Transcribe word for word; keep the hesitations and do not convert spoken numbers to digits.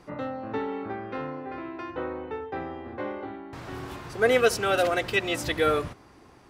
So many of us know that when a kid needs to go